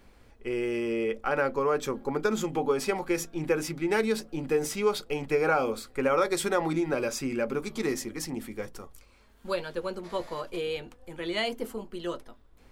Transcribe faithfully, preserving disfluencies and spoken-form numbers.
Eh, Ana Corbacho, comentanos un poco, decíamos que es interdisciplinarios, intensivos e integrados, que la verdad que suena muy linda la sigla, pero ¿qué quiere decir? ¿Qué significa esto? Bueno, te cuento un poco. Eh, en realidad este fue un piloto.